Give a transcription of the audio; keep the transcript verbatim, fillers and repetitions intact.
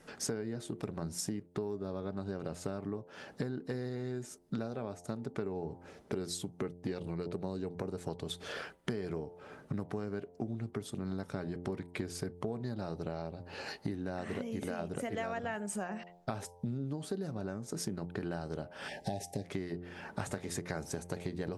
Se veía súper mansito, daba ganas de abrazarlo. Él es, ladra bastante, pero, pero es súper tierno. Le he tomado ya un par de fotos. Pero no puede ver una persona en la calle porque se pone a ladrar y ladra Ay, y ladra. Sí, se y le ladra. abalanza. Hasta, no se le abalanza, sino que ladra hasta que, hasta que se canse, hasta que ya lo